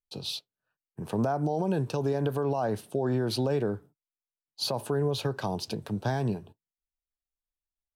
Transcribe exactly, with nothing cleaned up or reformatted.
And from that moment until the end of her life, four years later, suffering was her constant companion.